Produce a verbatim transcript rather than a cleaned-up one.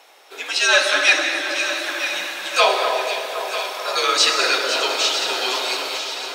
你们现在随便一到那个现在的活动、习俗活动。